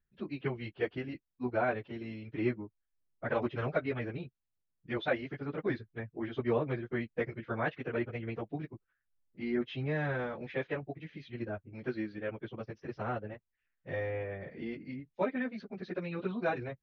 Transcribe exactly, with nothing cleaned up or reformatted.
e que eu vi que aquele lugar, aquele emprego, aquela rotina não cabia mais a mim, eu saí e fui fazer outra coisa, né? Hoje eu sou biólogo, mas eu fui técnico de informática e trabalhei com atendimento ao público. E eu tinha um chefe que era um pouco difícil de lidar. E muitas vezes ele era uma pessoa bastante estressada, né? É, e, e fora que eu já vi isso acontecer também em outros lugares, né?